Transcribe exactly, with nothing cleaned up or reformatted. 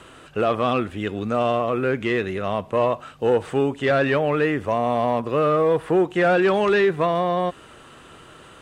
L'avant le Viruna, le guérira pas, oh faut qu'y allions les vendre, oh faut qu'y allions les vendre.